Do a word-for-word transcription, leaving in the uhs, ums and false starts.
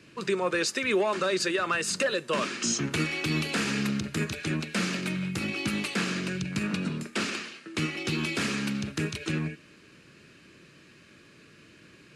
Último de Stevie Wonder y se llama Skeletons.